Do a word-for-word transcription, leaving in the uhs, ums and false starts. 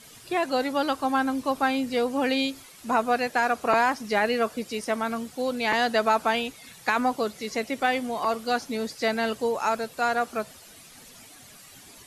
क्या गरीब लोकमानंक पई जो भली भावरे तार प्रयास जारी रखिछि सेमानंकु न्याय देबा पई काम करछि सेति पई मु अर्गस न्यूज चैनल को और तार